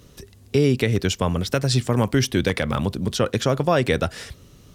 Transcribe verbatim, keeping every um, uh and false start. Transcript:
ei-kehitysvammainen. Tätä siis varmaan pystyy tekemään, mutta, mutta se on, eikö se ole aika vaikeaa